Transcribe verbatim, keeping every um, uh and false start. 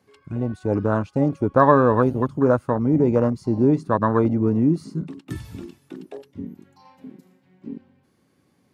Allez, monsieur Albert Einstein, tu veux pas re re retrouver la formule égale M C deux, histoire d'envoyer du bonus?